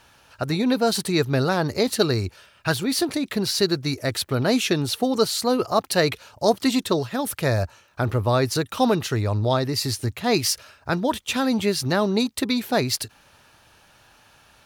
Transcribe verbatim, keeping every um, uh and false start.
at the University of Milan, Italy, has recently considered the explanations for the slow uptake of digital healthcare and provides a commentary on why this is the case and what challenges now need to be faced.